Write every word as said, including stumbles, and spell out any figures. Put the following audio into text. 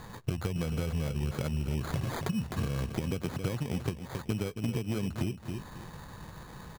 Willkommen beim Börsenradio für André. Wir haben das Börsenumfeld unser Interview am Tee.